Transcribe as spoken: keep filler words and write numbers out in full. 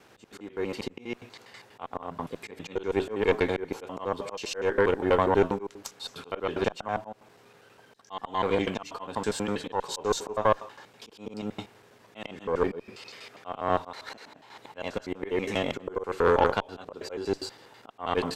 G T. Um, if you enjoyed the video, go ahead and give it a thumbs up, share it, we are going to do, subscribe to the channel. Um, we have come to news so far, keen and great. Uh, that's going to be great and for all kinds of devices. Um,